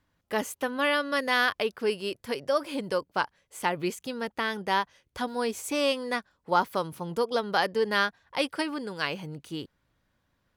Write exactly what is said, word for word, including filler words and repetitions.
Customer ꯑꯃꯅ ꯑꯩꯈꯣꯏꯒꯤ ꯊꯣꯏꯗꯣꯛ ꯍꯦꯟꯗꯣꯛꯄ ꯁꯔꯕꯤꯁꯀꯤ ꯃꯇꯥꯡꯗ ꯊꯝꯃꯣꯏ ꯁꯦꯡꯅ ꯋꯥꯐꯝ ꯐꯣꯡꯗꯣꯛꯂꯝꯕ ꯑꯗꯨꯅ ꯑꯩꯈꯣꯏꯕꯨ ꯅꯨꯡꯉꯥꯏꯍꯟꯈꯤ ꯫